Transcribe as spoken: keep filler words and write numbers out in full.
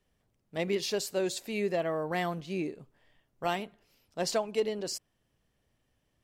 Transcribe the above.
Maybe it's just those few that are around you, right? Let's don't get into